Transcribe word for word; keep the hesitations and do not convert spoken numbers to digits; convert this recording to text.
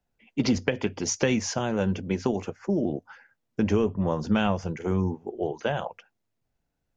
It is better to stay silent and be thought a fool than to open one's mouth and remove all doubt.